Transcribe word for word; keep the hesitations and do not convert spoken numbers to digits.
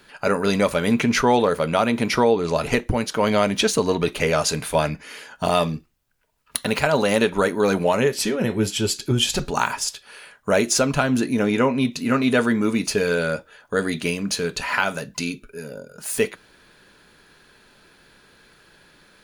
I don't really know if I'm in control or if I'm not in control. There's a lot of hit points going on. It's just a little bit of chaos and fun. Um, and it kind of landed right where I wanted it to. And it was just, it was just a blast, right? Sometimes, you know, you don't need, you don't need every movie to, or every game to, to have that deep, uh, thick